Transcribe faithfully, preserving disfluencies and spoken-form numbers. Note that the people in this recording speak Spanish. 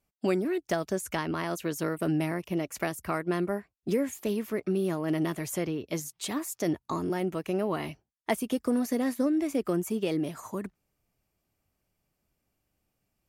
When you're a Delta SkyMiles Reserve American Express card member, your favorite meal in another city is just an online booking away. Así que conocerás dónde se consigue el mejor